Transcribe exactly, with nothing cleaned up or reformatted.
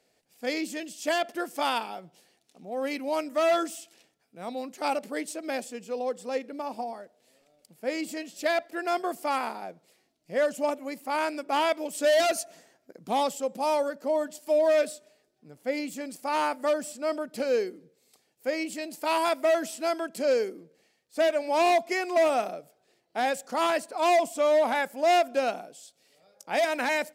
Ephesians chapter five. I'm going to read one verse. Now I'm going to try to preach a message the Lord's laid to my heart. Ephesians chapter number five. Here's what we find the Bible says. The Apostle Paul records for us in Ephesians five verse number two. Ephesians five verse number two. Said, and walk in love, as Christ also hath loved us, and hath